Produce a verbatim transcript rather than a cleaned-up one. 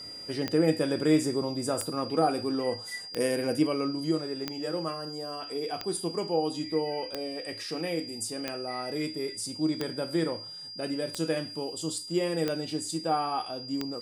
recentemente alle prese con un disastro naturale, quello eh, relativo all'alluvione dell'Emilia-Romagna, e a questo proposito eh, ActionAid, insieme alla rete Sicuri per Davvero, da diverso tempo sostiene la necessità di un